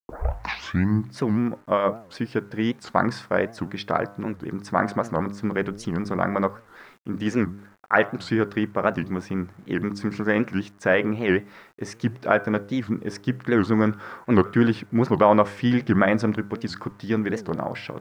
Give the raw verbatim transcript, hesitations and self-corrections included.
zum äh, Psychiatrie zwangsfrei zu gestalten und eben Zwangsmaßnahmen zu reduzieren, solange wir noch in diesem alten Psychiatrie-Paradigma sind, eben zum schlussendlich zeigen, hey, es gibt Alternativen, es gibt Lösungen und natürlich muss man da auch noch viel gemeinsam darüber diskutieren, wie das dann ausschaut.